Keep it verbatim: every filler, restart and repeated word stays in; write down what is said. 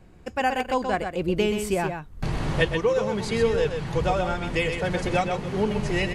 Para recaudar evidencia. El Buró de Homicidio del Condado de Miami-Dade está investigando un incidente